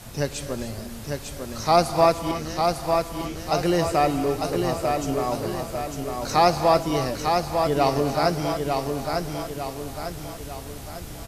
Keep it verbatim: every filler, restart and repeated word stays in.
अध्यक्ष बने हैं अध्यक्ष बने खास बात खास बात अगले साल लोग अगले साल चुनाव है। खास बात यह है खास बात राहुल गांधी राहुल गांधी राहुल गांधी राहुल गांधी